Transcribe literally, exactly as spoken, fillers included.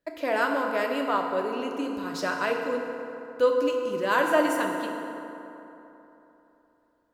त्या खेळा मोग्यांनी वापरिल्ली ती भाशा आयकून तकली इरार जाली सामकी.